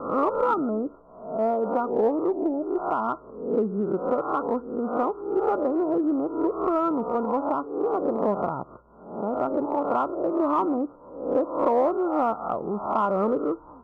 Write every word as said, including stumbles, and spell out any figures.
Normalmente, é, de acordo com o que está regido tanto na Constituição e também no regimento do plano, quando você assina aquele contrato. Então, aquele contrato tem que realmente ter todos a, os parâmetros